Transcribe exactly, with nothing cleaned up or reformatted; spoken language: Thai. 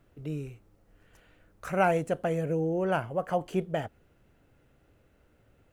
ดีใครจะไปรู้ล่ะว่าเขาคิดแบบ